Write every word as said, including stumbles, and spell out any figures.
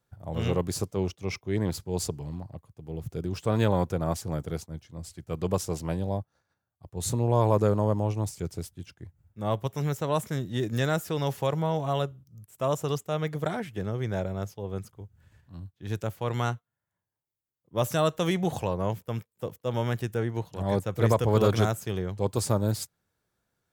Ale mm. že robí sa to už trošku iným spôsobom, ako to bolo vtedy. Už to nie len o tej násilnej trestnej činnosti. Tá doba sa zmenila a posunula a hľadajú nové možnosti a cestičky. No a potom sme sa vlastne nenásilnou formou, ale stále sa dostávame k vražde novinára na Slovensku. Mm. Čiže tá forma... Vlastne ale to vybuchlo, no. V tom, to, v tom momente to vybuchlo, ale keď sa pristúpilo k násiliu. Toto sa nest...